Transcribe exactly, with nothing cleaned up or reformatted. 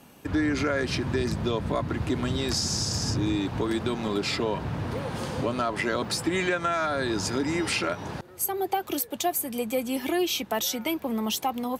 Доїжджаючи десь до фабрики, мені повідомили, що вона вже обстріляна, згорівша. Саме так розпочався для дяді Гриші перший день повномасштабного